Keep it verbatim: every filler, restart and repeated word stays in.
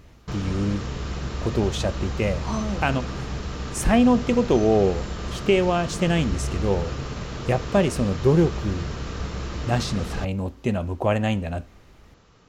っていうことをおっしゃっていて、はい、あの才能ってことを否定はしてないんですけど、やっぱりその努力なしの才能っていうのは報われないんだなっ